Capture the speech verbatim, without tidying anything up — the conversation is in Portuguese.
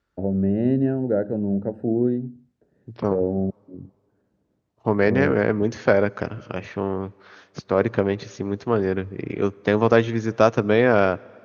A Romênia é um lugar que eu nunca fui. Então, Então, Romênia eu, é é muito fera, cara. Acho um- historicamente assim muito maneiro. E eu tenho vontade de visitar também a